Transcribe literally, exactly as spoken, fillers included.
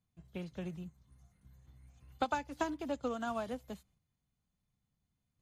پیل کړی دي. په پاکستان کې د کرونا وایرس د